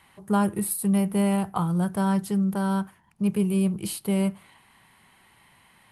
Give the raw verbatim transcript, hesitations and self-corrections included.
Otlar üstüne de, ağlat ağacında, ne bileyim işte